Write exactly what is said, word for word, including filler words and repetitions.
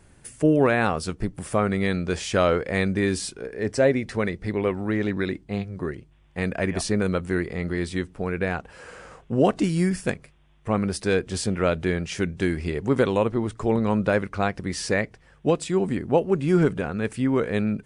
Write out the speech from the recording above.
four hours of people phoning in this show, and there's it's eighty twenty. People are really, really angry, and eighty percent yep. of them are very angry, as you've pointed out. What do you think Prime Minister Jacinda Ardern should do here? We've had a lot of people calling on David Clark to be sacked. What's your view? What would you have done if you were in